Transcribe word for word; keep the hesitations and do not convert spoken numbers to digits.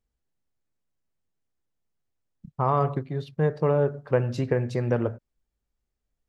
हाँ, क्योंकि उसमें थोड़ा क्रंची क्रंची अंदर लगता